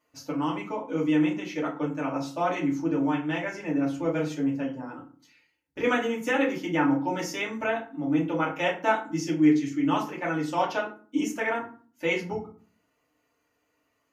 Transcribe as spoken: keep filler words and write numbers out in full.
astronomico e ovviamente ci racconterà la storia di Food and Wine Magazine e della sua versione italiana. Prima di iniziare vi chiediamo, come sempre, momento marchetta, di seguirci sui nostri canali social, Instagram, Facebook,